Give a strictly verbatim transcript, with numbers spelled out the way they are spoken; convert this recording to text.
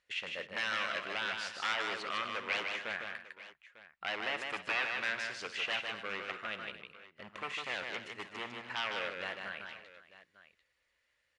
That now, at last, I was on the right track. I left the dark masses of Shaphambury behind me, and pushed out into the dim pallor of that night.